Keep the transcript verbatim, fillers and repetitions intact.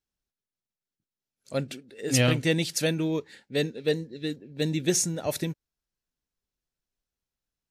Und es ja. bringt dir nichts, wenn du, wenn, wenn, wenn die wissen, auf dem